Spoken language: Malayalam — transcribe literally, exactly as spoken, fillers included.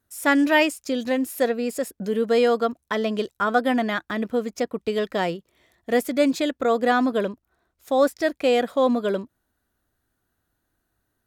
സൺറൈസ് ചിൽഡ്രൻസ് സർവീസസ് ദുരുപയോഗം അല്ലെങ്കിൽ അവഗണന അനുഭവിച്ച കുട്ടികൾക്കായി റെസിഡൻഷ്യൽ പ്രോഗ്രാമുകളും ഫോസ്റ്റർ കെയർ ഹോമുകളും